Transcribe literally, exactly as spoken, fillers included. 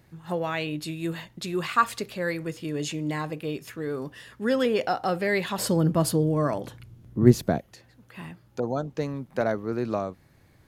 Hawaii do you do you have to carry with you as you navigate through really a, a very hustle and bustle world? Respect. Okay. The one thing that I really love